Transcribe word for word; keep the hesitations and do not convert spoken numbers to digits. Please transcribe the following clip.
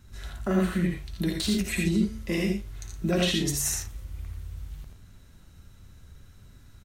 Influx de Kid Cudi et d'Alchemist.